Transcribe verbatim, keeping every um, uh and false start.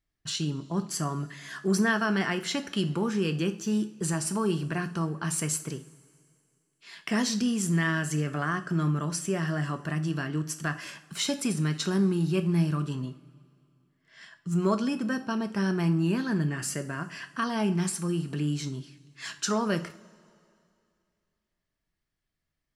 Naším Otcom uznávame aj všetky Božie deti za svojich bratov a sestry. Každý z nás je vláknom rozsiahleho pradiva ľudstva, všetci sme členmi jednej rodiny. V modlitbe pamätáme nielen na seba, ale aj na svojich blížnych. Človek